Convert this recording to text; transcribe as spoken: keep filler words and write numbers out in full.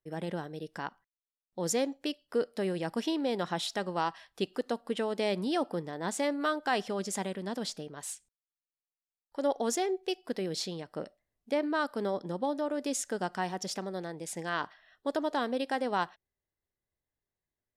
言われるアメリカ。オゼンピックという薬品名のハッシュタグは TikTok 上でにおくななせんまんかい表示されるなどしています。このオゼンピックという新薬、デンマークのノボノルディスクが開発したものなんですが、もともとアメリカでは